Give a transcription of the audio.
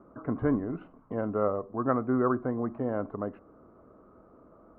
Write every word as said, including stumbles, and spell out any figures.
continues, and uh, we're going to do everything we can to make sure